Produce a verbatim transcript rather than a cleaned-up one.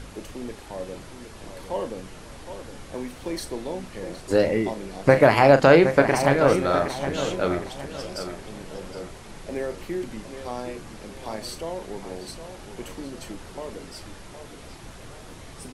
between the carbon carbon and we've placed the lone pair زي ايه فاكر حاجه طيب فاكر حاجه ولا مش قوي and there appear to be pi and pi star orbitals between the two carbons.